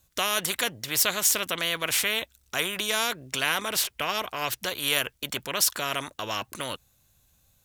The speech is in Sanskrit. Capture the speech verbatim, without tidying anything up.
सप्ताधिकद्विसहस्रतमे वर्षे idea glamour star of the year इति पुरस्कारम् अवाप्नोत्।